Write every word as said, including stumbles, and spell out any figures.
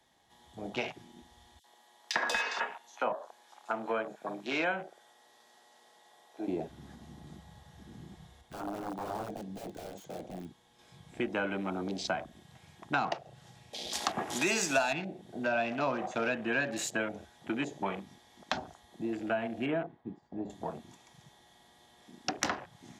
again. So I'm going from here to here. I'm going to go a little bit better so I can fit the aluminum inside. Now, this line that I know it's already registered to this point, this line here, it's this point.